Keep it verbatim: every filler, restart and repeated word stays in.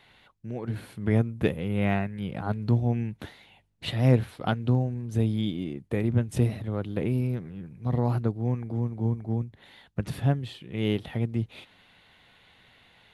مقرف بجد يعني. عندهم مش عارف، عندهم زي تقريبا سحر ولا ايه، مرة واحدة جون جون جون جون. ما تفهمش ايه الحاجات دي.